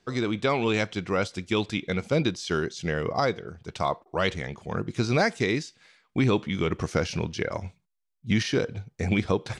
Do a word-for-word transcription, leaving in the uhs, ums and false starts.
argue that we don't really have to address the guilty and offended scenario either, the top right-hand corner, because in that case, we hope you go to professional jail. You should, and we hope that